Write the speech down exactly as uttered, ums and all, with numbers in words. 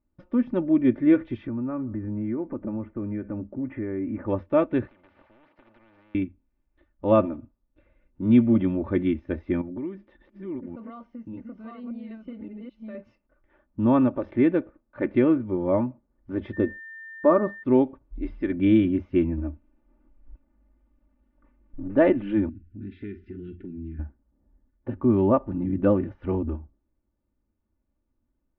точно будет легче, чем нам без нее, потому что у нее там куча и хвостатых. И... Ладно, не будем уходить совсем в грусть. Ну а напоследок хотелось бы вам зачитать пару строк из Сергея Есенина. Дай, Джим, на счастье лапу мне, такую лапу не видал я сроду.